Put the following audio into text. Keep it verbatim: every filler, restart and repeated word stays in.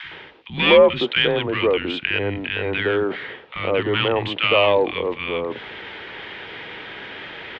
love the Stanley Brothers and, and their, uh, their mountain style of uh,